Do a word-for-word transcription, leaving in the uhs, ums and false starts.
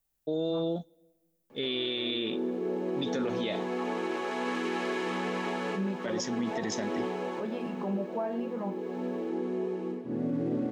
o eh, mitología. Me parece muy interesante. Oye, ¿y cómo cuál libro?